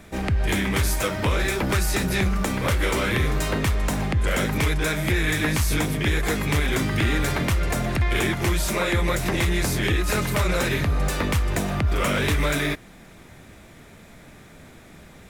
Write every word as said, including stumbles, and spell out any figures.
И мы с тобою посидим, поговорим, как мы доверились судьбе, как мы любили. И пусть в моем окне не светят фонари, твои молитвы.